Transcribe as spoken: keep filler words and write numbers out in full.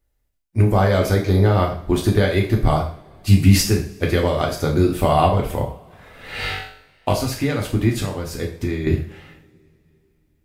Nu var jeg altså ikke længere hos det der ægtepar. De vidste, at jeg var rejst derned for at arbejde for. Og så sker der sgu det, Thomas, at øh,